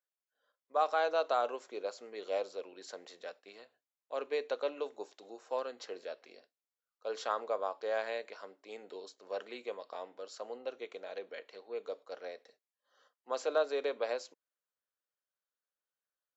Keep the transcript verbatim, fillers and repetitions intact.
باقاعدہ تعارف کی رسم بھی غیر ضروری سمجھی جاتی ہے اور بے تکلف گفتگو فوراً چھڑ جاتی ہے۔ کل شام کا واقعہ ہے کہ ہم تین دوست ورلی کے مقام پر سمندر کے کنارے بیٹھے ہوئے گپ کر رہے تھے۔ مسئلہ زیر بحث